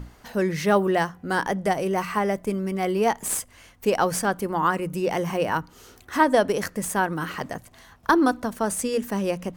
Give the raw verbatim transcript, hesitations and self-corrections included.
الجولة ما أدى إلى حالة من اليأس في أوساط معارضي الهيئة. هذا باختصار ما حدث، أما التفاصيل فهي كتالي.